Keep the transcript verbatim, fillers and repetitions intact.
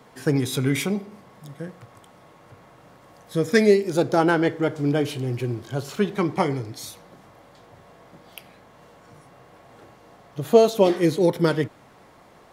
Thingy solution. Okay. So Thingy is a dynamic recommendation engine. It has three components. The first one is automatic